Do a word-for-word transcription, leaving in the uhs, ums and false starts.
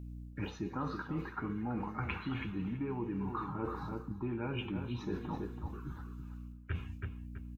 Elle s'est inscrite comme membre actif des libéraux-démocrates dès l'âge de dix-sept ans.